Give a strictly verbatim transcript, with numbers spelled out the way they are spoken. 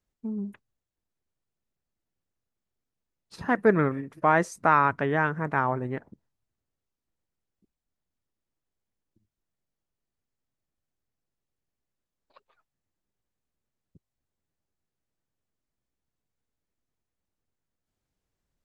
อืมใช่เป็นเหมือนไฟสตาร์ไก่ย่างห้าดาวอะไรเงี้ย